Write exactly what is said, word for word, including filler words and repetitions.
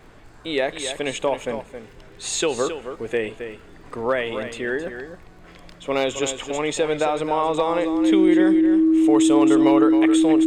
E X finished off in silver with a gray interior. This one has just twenty-seven thousand miles on it, two liter, four cylinder motor, excellent